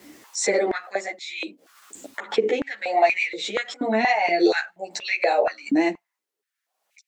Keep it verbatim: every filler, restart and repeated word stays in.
ser uma coisa de... Porque tem também uma energia que não é muito legal ali, né?